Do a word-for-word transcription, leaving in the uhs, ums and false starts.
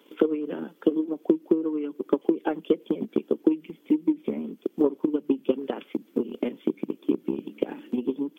saboda ka zo ma koy koyro ka koy enquête yente ka koy distribution bor ko ga bi gandar ci insécurité bi ga ni